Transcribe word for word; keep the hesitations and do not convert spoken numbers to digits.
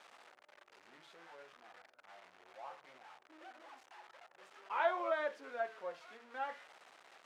If you say where's mine, I am walking out. I will answer that question next.